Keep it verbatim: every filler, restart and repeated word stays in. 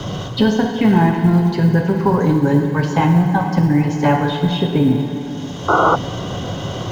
Joseph Cunard moved to Liverpool, England, where Samuel helped him re-establish his shipping.